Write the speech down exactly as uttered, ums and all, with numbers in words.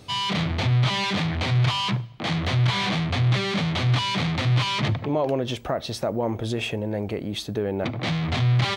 You might want to just practice that one position and then get used to doing that.